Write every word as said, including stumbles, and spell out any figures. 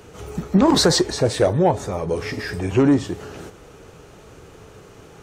Non, ça c'est à moi, ça. Bon, je, je suis désolé.